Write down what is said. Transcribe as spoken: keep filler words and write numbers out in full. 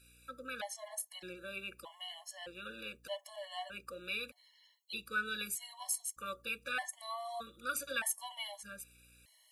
no come las horas que le doy de comer, o sea, yo le trato de dar de comer y cuando le sirvo sus croquetas no, no se las come, o sea,